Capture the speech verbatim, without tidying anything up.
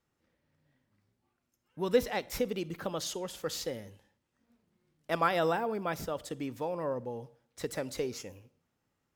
Will this activity become a source for sin? Am I allowing myself to be vulnerable to temptation?